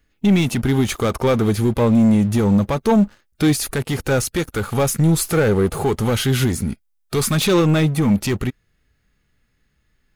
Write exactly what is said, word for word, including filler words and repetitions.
Имейте привычку откладывать выполнение дел на потом, то есть в каких-то аспектах вас не устраивает ход вашей жизни, то сначала найдем те причины,